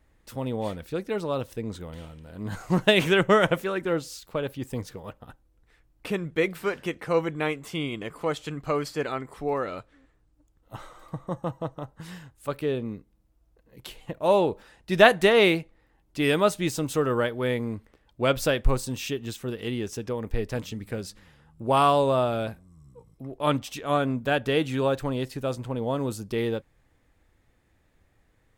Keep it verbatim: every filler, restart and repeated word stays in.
twenty-one. I feel like there's a lot of things going on then. like there were, I feel like there's quite a few things going on. Can Bigfoot get COVID nineteen? A question posted on Quora. Fucking. Oh, dude, that day, dude, there must be some sort of right wing website posting shit just for the idiots that don't want to pay attention because while uh, on on that day, July twenty-eighth, twenty twenty-one, was the day that